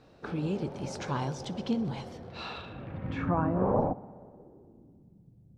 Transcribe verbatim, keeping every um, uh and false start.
created these trials to begin with. Trials?